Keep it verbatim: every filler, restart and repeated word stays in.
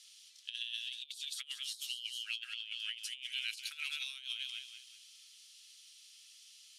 you see some of those little really, really green, and that's kind of why